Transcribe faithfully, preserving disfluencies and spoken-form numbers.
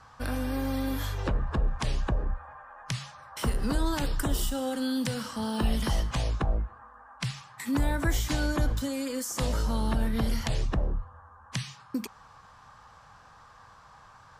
Hit me like a shot in the heart. Never should've played it so hard.